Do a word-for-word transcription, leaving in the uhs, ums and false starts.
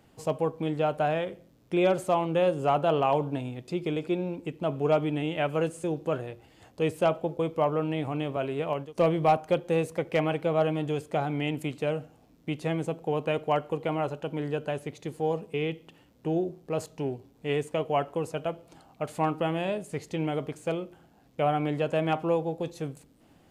Support मिल जाता है। Clear sound है, ज़्यादा लाउड नहीं है, ठीक है, लेकिन इतना बुरा भी नहीं, एवरेज से ऊपर है, तो इससे आपको कोई प्रॉब्लम नहीं होने वाली है। और तो अभी बात करते हैं इसका कैमरे के बारे में, जो इसका है मेन फीचर। पीछे में सबको होता है क्वाड कोर कैमरा सेटअप मिल जाता है, sixty four, eight, two plus two, ये इसका क्वाड कोर सेटअप। और फ्रंट पे हमें सिक्सटीन मेगापिक्सल कैमरा मिल जाता है। मैं आप लोगों को कुछ